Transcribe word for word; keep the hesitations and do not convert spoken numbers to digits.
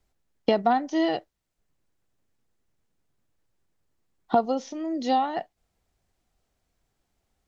Ya bence hava ısınınca